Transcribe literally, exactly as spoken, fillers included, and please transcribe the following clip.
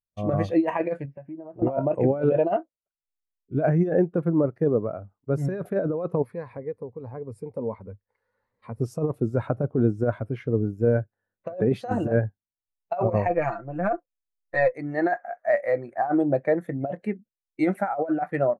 مش ما فيش اه اي حاجه في السفينه مثلا او و... المركب ولا غير انا؟ لا، هي انت في المركبة بقى، بس مم. هي فيها ادواتها وفيها حاجاتها وكل حاجة، بس انت لوحدك. هتتصرف ازاي؟ هتاكل ازاي؟ هتشرب ازاي؟ طيب هتعيش سهله. ازاي؟ اول اه حاجه هعملها آه، ان انا آه، يعني اعمل مكان في المركب ينفع اولع فيه نار.